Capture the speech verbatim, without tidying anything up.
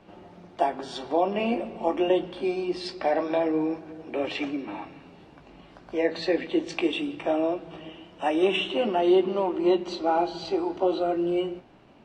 tak zvony odletí z Karmelu do Říma, jak se vždycky říkalo. A ještě na jednu věc vás chci upozornit.